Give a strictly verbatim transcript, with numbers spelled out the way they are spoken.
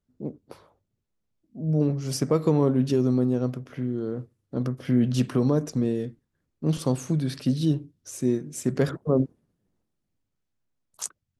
Bon, je sais pas comment le dire de manière un peu plus, euh, un peu plus diplomate, mais on s'en fout de ce qu'il dit. C'est, c'est personnel.